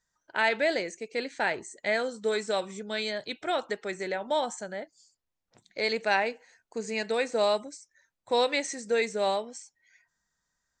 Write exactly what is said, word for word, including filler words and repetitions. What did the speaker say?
Aí, beleza, o que que ele faz? É os dois ovos de manhã e pronto, depois ele almoça, né? Ele vai, cozinha dois ovos, come esses dois ovos,